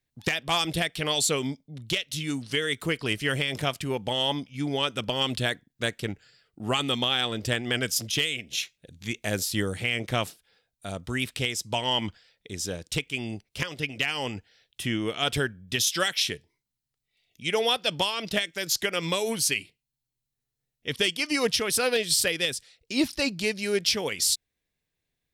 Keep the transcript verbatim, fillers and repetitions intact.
that bomb tech can also get to you very quickly. If you're handcuffed to a bomb, you want the bomb tech that can run the mile in ten minutes and change. The, as your handcuff uh, briefcase bomb is uh, ticking, counting down to utter destruction. You don't want the bomb tech that's going to mosey. If they give you a choice, let me just say this. If they give you a choice